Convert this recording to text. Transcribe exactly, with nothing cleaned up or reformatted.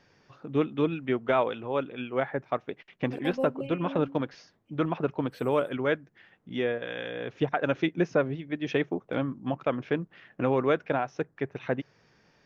دول دول بيوجعوا، اللي هو ال- الواحد حرفيا كان يسطا، دول محضر الربابية. كوميكس، دول محضر كوميكس، اللي هو الواد ي... في ح... انا في لسه في فيديو شايفه تمام، مقطع من فيلم، اللي هو الواد كان على سكة الحديد